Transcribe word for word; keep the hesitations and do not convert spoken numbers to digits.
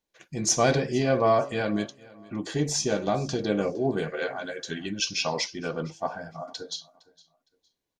In zweiter Ehe war er mit Lucrezia Lante della Rovere, einer italienischen Schauspielerin, verheiratet.